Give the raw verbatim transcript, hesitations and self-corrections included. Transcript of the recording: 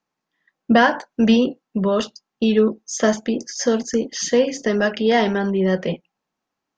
Bat, bi, bost, hiru, zazpi, zortzi, sei zenbakia eman didate.